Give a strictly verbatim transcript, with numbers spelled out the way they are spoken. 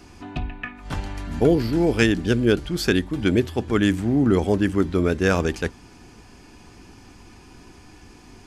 Bonjour et bienvenue à tous à l'écoute de Métropole et vous, le rendez-vous hebdomadaire avec la